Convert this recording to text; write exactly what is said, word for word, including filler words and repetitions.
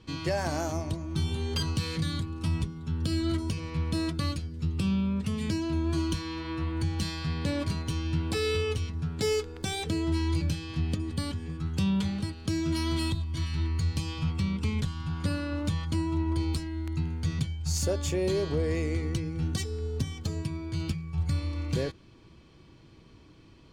down. Such a way